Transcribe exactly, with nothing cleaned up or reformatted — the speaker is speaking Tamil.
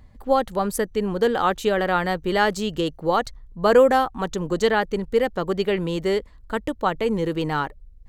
கெய்க்வாட் வம்சத்தின் முதல் ஆட்சியாளரான பிலாஜி கெய்க்வாட், பரோடா மற்றும் குஜராத்தின் பிற பகுதிகள் மீது கட்டுப்பாட்டை நிறுவினார்.